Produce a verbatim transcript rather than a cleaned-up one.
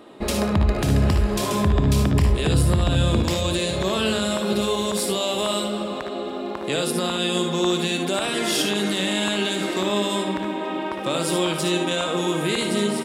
Я знаю, будет больно в двух словах. Я знаю, будет дальше нелегко. Позволь тебя увидеть.